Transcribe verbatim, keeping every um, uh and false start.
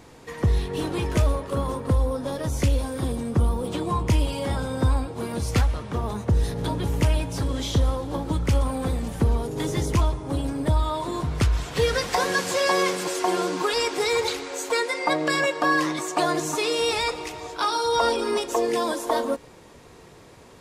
Here we go, go, go, let us heal and grow. You won't be alone, we're unstoppable. Don't be afraid to show what we're going for. This is what we know. Here we come, my tears, still breathing. Standing up, everybody's gonna see it. Oh, all you need to know is that we're